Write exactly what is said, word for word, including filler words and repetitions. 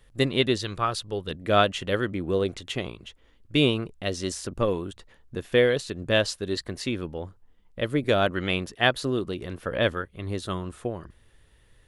then it is impossible that God should ever be willing to change. Being, as is supposed, the fairest and best that is conceivable, every God remains absolutely and forever in his own form.